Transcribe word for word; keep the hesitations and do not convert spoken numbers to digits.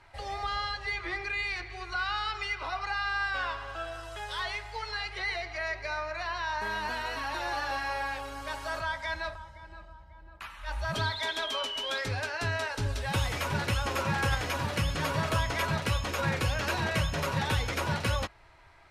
तू माझी भिंगरी तुझा मी भवरा ऐकून घे गे गौरा कसा रागान कसा रागान बघतोय ग तुझ्या आईचा नवरा कसा रागान बघतोय ग तुझ्या आईचा नवरा